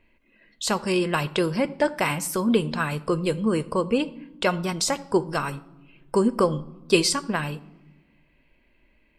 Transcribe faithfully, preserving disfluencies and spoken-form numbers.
Sau khi loại trừ hết tất cả số điện thoại của những người cô biết trong danh sách cuộc gọi, cuối cùng chỉ sót lại